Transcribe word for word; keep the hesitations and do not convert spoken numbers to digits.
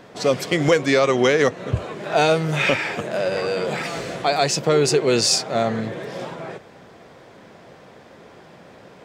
Something went the other way? Or? Um, uh, I, I suppose it was... Um,